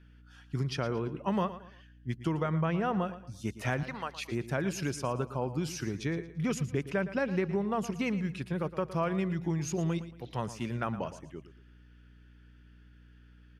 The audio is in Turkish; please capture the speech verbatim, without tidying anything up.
Yılın çaylğı olabilir ama Victor Wembanyama yeterli maç ve yeterli süre sahada kaldığı sürece biliyorsun beklentiler LeBron'dan sonraki en büyük yetenek, hatta tarihin en büyük oyuncusu olmayı potansiyelinden bahsediyordu.